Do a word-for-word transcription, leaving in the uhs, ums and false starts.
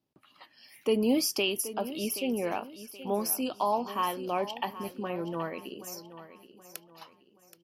The new states of Eastern Europe mostly all had large ethnic minorities.